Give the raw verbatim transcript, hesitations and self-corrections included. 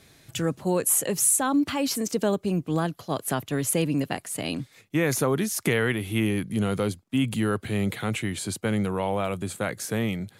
After reports of some patients developing blood clots after receiving the vaccine. Yeah, so it is scary to hear, you know, those big European countries suspending the rollout of this vaccine.